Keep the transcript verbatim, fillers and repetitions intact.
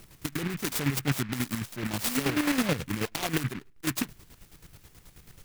let me take some responsibility for myself. Yeah. You know, I made the, it took